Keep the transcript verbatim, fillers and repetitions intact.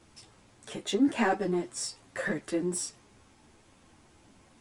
kitchen cabinets, curtains,